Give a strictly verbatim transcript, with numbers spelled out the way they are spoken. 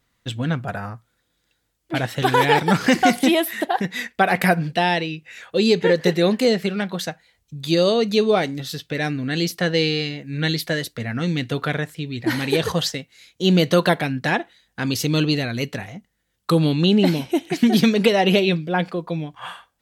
es buena para, para celebrar, ¿no? La fiesta. Para cantar y... Oye, pero te tengo que decir una cosa. Yo llevo años esperando una lista de una lista de espera, ¿no? Y me toca recibir a María José y me toca cantar. A mí se me olvida la letra, ¿eh? Como mínimo. Yo me quedaría ahí en blanco como...